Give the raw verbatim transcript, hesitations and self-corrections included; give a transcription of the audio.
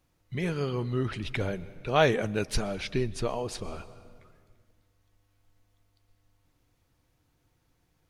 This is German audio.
Mehrere Möglichkeiten, drei an der Zahl, stehen zur Auswahl.